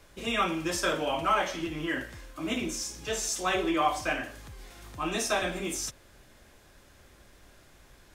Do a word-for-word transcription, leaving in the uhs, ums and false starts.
Hitting on this side of the wall, I'm not actually hitting here. I'm hitting just slightly off center. On this side, I'm hitting